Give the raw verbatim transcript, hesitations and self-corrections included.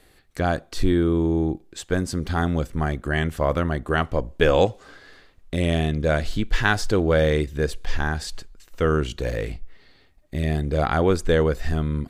got to spend some time with my grandfather, my grandpa Bill, and uh, he passed away this past Thursday, and uh, I was there with him